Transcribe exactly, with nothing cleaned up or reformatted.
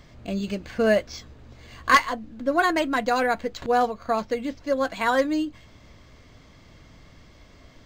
And you can put, I, I the one I made my daughter, I put twelve across. So you just fill up however many